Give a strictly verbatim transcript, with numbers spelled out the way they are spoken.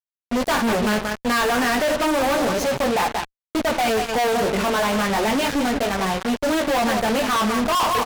รู้จักหนูมานานแล้วนะเต้ก็ต้องรู้ว่าหนูไม่ใช่คนแบบที่จะไปโกงหรือไปทำอะไรมันแล้วเนี่ยคือมันเป็นอะไรคือเมื่อตัวมันจะไม่ทำมันก็